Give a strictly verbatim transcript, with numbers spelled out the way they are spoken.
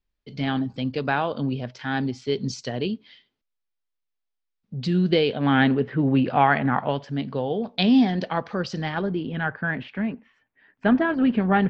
sit down and think about, and we have time to sit and study, do they align with who we are and our ultimate goal and our personality and our current strengths? Sometimes we can run